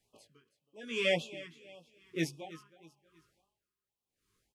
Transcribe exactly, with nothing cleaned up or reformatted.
But let me ask you, is God,